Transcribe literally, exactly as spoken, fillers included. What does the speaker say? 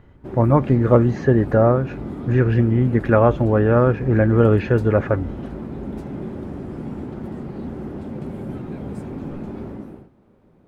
Pendant qu'il gravissait l'étage, Virginie déclara son voyage et la nouvelle richesse de la famille.